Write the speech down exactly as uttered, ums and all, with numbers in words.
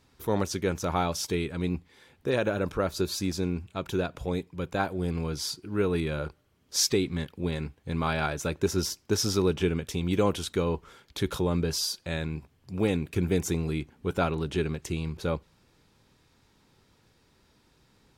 performance against Ohio State. I mean, they had an impressive season up to that point, but that win was really a statement win in my eyes. Like, this is this is a legitimate team. You don't just go to Columbus and win convincingly without a legitimate team. So